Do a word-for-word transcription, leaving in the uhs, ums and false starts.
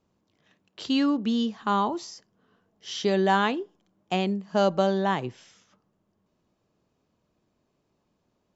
Q B House Shirlie and Herbalife